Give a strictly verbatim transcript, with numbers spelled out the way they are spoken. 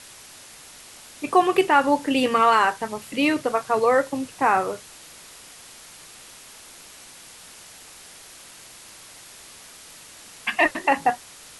E como que tava o clima lá? Tava frio, tava calor? Como que tava?